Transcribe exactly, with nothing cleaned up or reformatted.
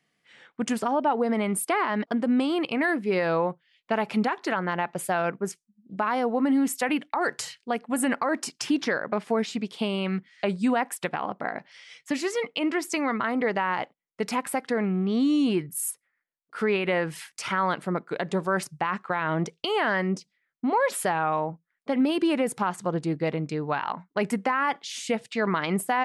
which was all about women in STEM. And the main interview that I conducted on that episode was by a woman who studied art, like was an art teacher before she became a U X developer. So it's just an interesting reminder that the tech sector needs creative talent from a, a diverse background, and more so, that maybe it is possible to do good and do well. Like, did that shift your mindset